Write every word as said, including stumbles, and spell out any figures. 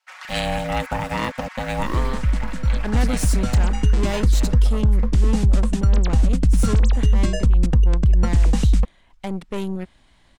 Another suitor, the aged King Ring of Norway, sought the hand of Ingeborg in marriage, and being re-